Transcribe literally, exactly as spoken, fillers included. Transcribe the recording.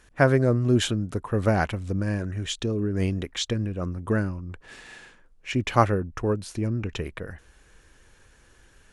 Having unloosened the cravat of the man who still remained extended on the ground, she tottered towards the undertaker.